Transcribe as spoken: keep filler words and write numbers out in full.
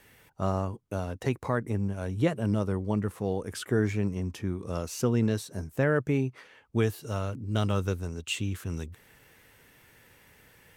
uh, uh, take part in uh, yet another wonderful excursion into uh, silliness and therapy with uh, none other than the chief and the